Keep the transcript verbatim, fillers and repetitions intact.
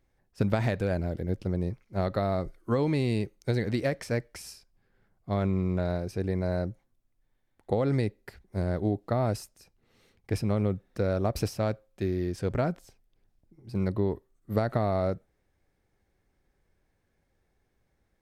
see on vähetõenäoline, ütleme nii. Aga Rome'i, The X X on selline kolmik U K-st, kes on olnud lapsest saati sõbrad. See on nagu väga